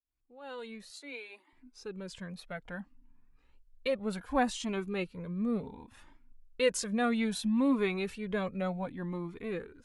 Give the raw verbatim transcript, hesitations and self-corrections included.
Well, you see, said Mister Inspector, it was a question of making a move. It's of no use moving if you don't know what your move is.